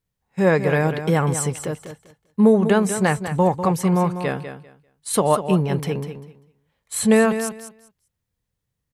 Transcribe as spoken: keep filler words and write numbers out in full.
Högröd i ansiktet, modern snett bakom sin make, sa ingenting. Snöt